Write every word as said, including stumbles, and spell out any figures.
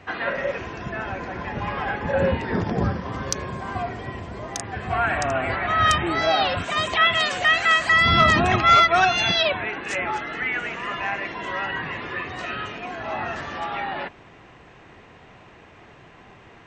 Really dramatic run.